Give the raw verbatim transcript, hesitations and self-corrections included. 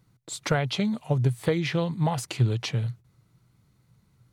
Stretching of the facial musculature.